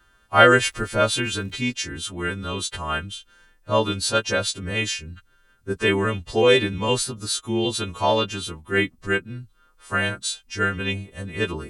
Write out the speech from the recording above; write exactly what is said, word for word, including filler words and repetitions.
Irish professors and teachers were in those times held in such estimation that they were employed in most of the schools and colleges of Great Britain, France, Germany, and Italy.